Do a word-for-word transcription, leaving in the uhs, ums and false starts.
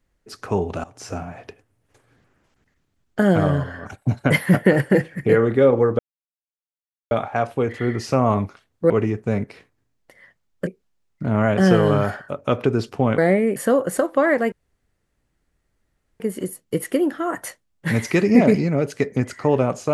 It's cold outside. Uh, Oh, here we go. We're about halfway through the song. What do you think? All right. So, uh, uh, up to this point, right. So so far, like it's it's it's getting hot. it's getting, yeah, you know, it's get, it's cold outside.